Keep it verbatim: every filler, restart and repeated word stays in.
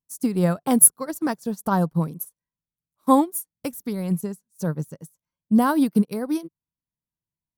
studio and score some extra style points. Homes, experiences, services. Now you can Airbnb